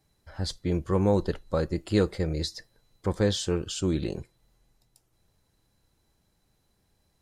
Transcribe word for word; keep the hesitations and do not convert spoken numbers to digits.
has been promoted by the geochemist Professor Suiling.